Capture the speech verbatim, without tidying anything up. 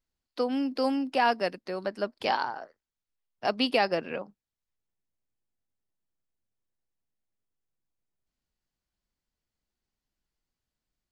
तुम तुम क्या करते हो, मतलब क्या अभी क्या कर रहे हो?